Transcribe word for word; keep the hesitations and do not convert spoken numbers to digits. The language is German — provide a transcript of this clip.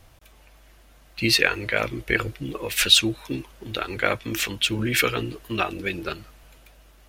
Diese Angaben beruhen auf Versuchen und Angaben von Zulieferern und Anwendern.